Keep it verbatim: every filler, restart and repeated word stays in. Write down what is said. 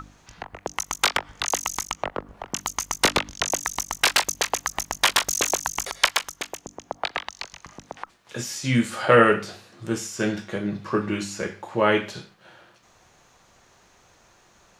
As you've heard, this synth can produce a quite